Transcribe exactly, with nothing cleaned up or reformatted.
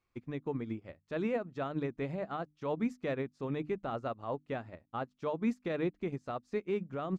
देखने को मिली है। चलिए अब जान लेते हैं आज चौबीस कैरेट सोने के ताजा भाव क्या है। आज चौबीस कैरेट के हिसाब से एक ग्राम